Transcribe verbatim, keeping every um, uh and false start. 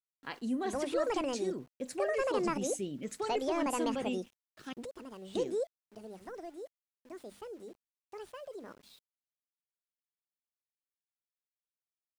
Ah, you must have loved it too. It's wonderful to be seen. It's wonderful when somebody... Dites à Madame Jeudi de venir vendredi, danser samedi, dans la salle de dimanche.